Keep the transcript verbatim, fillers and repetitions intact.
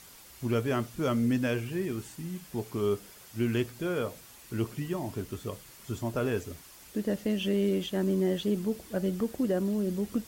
vous l'avez un peu aménagé aussi pour que le lecteur, le client en quelque sorte, se sente à l'aise. Tout à fait, j'ai, j'ai aménagé beaucoup, avec beaucoup d'amour et beaucoup de